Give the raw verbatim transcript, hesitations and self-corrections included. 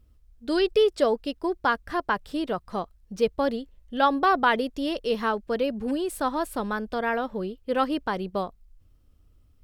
ଦୁଇଟି ଚୌକିକୁ ପାଖାପାଖି ରଖ, ଯେପରି ଲମ୍ବା ବାଡ଼ିଟିଏ ଏହା ଉପରେ ଭୂଇଁ ସହ ସମାନ୍ତରାଳ ହୋଇ ରହିପାରିବ ।